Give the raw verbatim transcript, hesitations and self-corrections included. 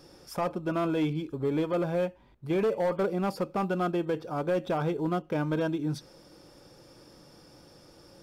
ਸੱਤ ਦਿਨਾਂ ਲਈ ਹੀ ਅਵੇਲੇਬਲ ਹੈ। ਜਿਹੜੇ ਆਰਡਰ ਇਹਨਾਂ ਸੱਤਾਂ ਦਿਨਾਂ ਦੇ ਵਿੱਚ ਆ ਗਏ, ਚਾਹੇ ਉਹਨਾਂ ਕੈਮਰਿਆਂ ਦੀ